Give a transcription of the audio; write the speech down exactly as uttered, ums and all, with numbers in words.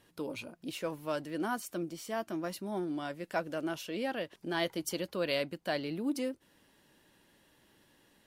тоже. Еще в двенадцатом, десятом, восьмом веках до нашей эры на этой территории обитали люди.